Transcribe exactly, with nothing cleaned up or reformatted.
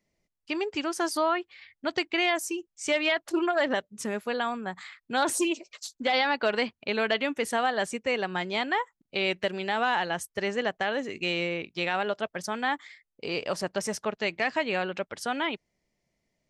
Qué mentirosa soy. No te creas, sí, sí había turno de la... Se me fue la onda. No, sí, ya, ya me acordé. El horario empezaba a las siete de la mañana, eh, terminaba a las tres de la tarde, eh, llegaba la otra persona, eh, o sea, tú hacías corte de caja, llegaba la otra persona